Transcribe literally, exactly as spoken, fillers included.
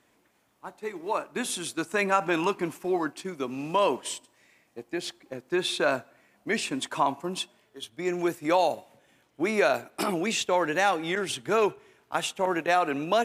I tell you what, this is the thing I've been looking forward to the most at this at this uh, missions conference, is being with y'all. We uh, we started out years ago. I started out in